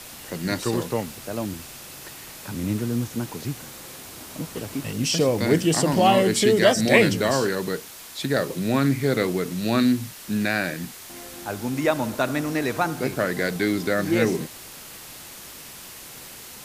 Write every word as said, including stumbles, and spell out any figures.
Mucho gusto. ¿Qué tal, hombre? También yo les muestro una cosita. Vamos por aquí. And you show up with your supplier too? That's dangerous. Dario, but she got one hitter with one nine. Algún día montarme en un elefante. They probably got dudes down here with me.